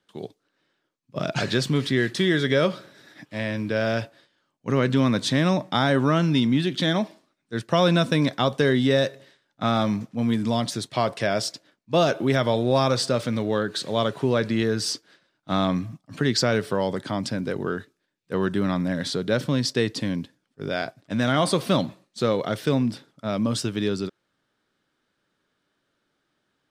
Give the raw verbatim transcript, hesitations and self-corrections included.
Cool. But I just moved here two years ago. And uh, what do I do on the channel? I run the music channel. There's probably nothing out there yet um, when we launch this podcast, but we have a lot of stuff in the works, a lot of cool ideas. Um, I'm pretty excited for all the content that we're that we're doing on there. So definitely stay tuned for that. And then I also film. So I filmed uh, most of the videos that